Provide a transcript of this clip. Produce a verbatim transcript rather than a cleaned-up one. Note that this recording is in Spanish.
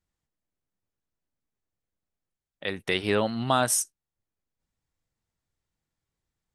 El tejido más